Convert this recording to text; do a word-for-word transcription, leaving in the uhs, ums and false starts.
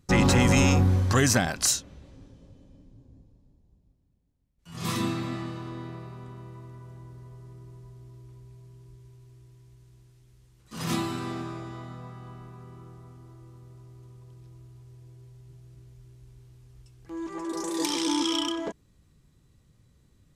C T V presents.